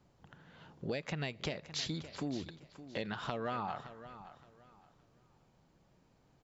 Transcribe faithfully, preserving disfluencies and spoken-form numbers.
Where can I get cheap food in Harar?